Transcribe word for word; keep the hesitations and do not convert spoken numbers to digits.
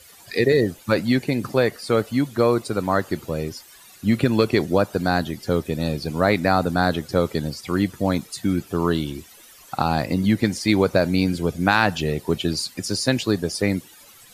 It is, but you can click. So if you go to the marketplace, you can look at what the magic token is. And right now, the magic token is three point two three. Uh, and you can see what that means with magic, which is, it's essentially the same.